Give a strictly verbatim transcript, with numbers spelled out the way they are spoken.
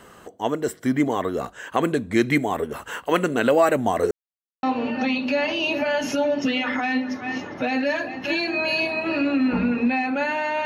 അവൻ്റെ സ്ഥിതി മാറുക, അവൻ്റെ ഗതി മാറുക, അവൻ്റെ നിലവാരം മാറുക.